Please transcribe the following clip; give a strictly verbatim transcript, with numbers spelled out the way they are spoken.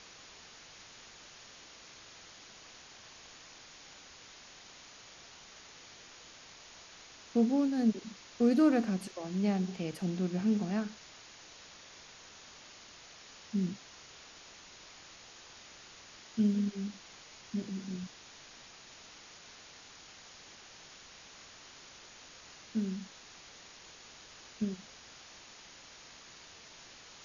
부부는 의도를 가지고 언니한테 전도를 한 거야? 음, 음, 음, 음, 음, 음, 음, 음.